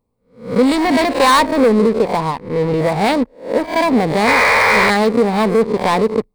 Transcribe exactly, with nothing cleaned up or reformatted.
बिल्ली ने बड़े प्यार से लोमड़ी से कहा, लोमड़ी बहन उस तरफ मत जाओ, सुना है कि वहाँ दो शिकारी